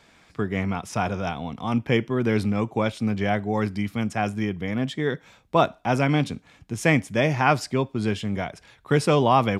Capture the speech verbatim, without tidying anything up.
per game outside of that one. On paper, there's no question the Jaguars defense has the advantage here. But as I mentioned, the Saints, they have skill position guys. Chris Olave,